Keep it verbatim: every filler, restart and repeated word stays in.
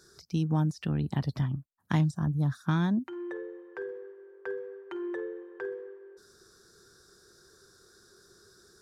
one story at a time. I am Sadia Khan.